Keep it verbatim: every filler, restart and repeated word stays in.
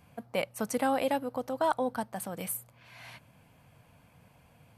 ってそちらを選ぶことが多かったそうです。